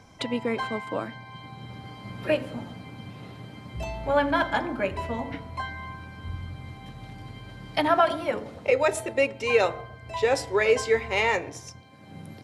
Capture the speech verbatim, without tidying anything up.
to be grateful for? Grateful? Well, I'm not ungrateful. And how about you? Hey, what's the big deal? Just raise your hands.